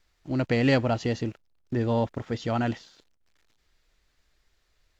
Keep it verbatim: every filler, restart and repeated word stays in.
una pelea, por así decirlo, de dos profesionales.